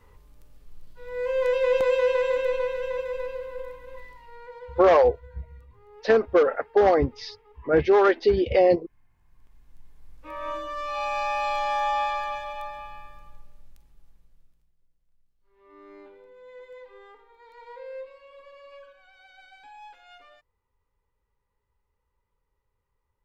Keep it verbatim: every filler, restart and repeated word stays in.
Pro. Temper appoints majority and